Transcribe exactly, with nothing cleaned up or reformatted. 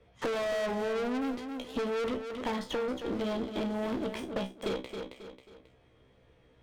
The wound healed faster than anyone expected.